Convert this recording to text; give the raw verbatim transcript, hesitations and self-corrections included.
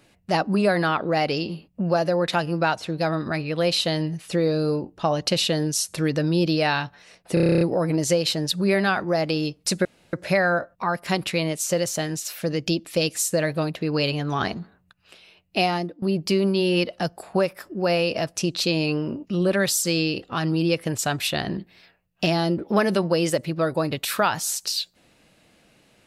that we are not ready, whether we're talking about through government regulation, through politicians, through the media, through organizations, we are not ready to prepare our country and its citizens for the deep fakes that are going to be waiting in line. And we do need a quick way of teaching literacy on media consumption. And one of the ways that people are going to trust